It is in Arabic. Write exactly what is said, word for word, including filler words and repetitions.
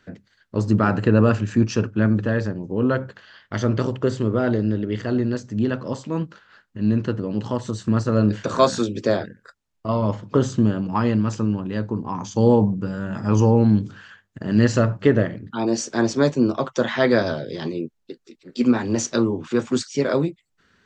قصدي بعد كده بقى في الفيوتشر بلان بتاعي زي ما بقول لك، عشان تاخد قسم بقى، لان اللي بيخلي الناس تجيلك اصلا ان انت تبقى متخصص في مثلا في التخصص بتاعك. اه في قسم معين، مثلا وليكن اعصاب، آه، عظام، آه، نسا كده يعني. انا س- انا سمعت ان اكتر حاجه يعني بت- بتجيب مع الناس قوي وفيها فلوس كتير قوي،